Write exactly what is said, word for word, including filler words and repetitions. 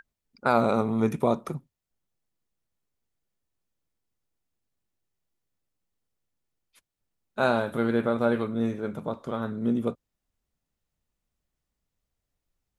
Ah, ventiquattro. Eh, preferirei parlare col mio di trentaquattro anni. Il mio di